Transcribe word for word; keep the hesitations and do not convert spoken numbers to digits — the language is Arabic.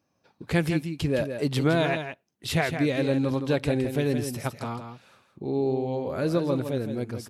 وكان في كذا إجماع شعبي على أن الرجال كان فعلا يستحقها، وعز الله أنه فعلا ما قصر.